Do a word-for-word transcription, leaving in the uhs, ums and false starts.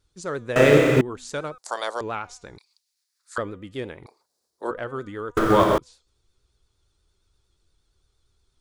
These are they who were set up from everlasting, from the beginning, or ever the earth was.